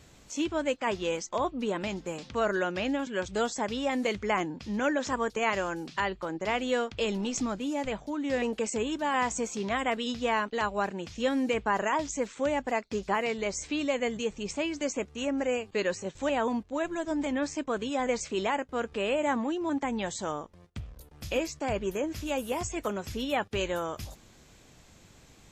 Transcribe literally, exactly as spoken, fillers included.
Chivo de Calles, obviamente, por lo menos los dos sabían del plan, no lo sabotearon. Al contrario, el mismo día de julio en que se iba a asesinar a Villa, la guarnición de Parral se fue a practicar el desfile del dieciséis de septiembre, pero se fue a un pueblo donde no se podía desfilar porque era muy montañoso. Esta evidencia ya se conocía, pero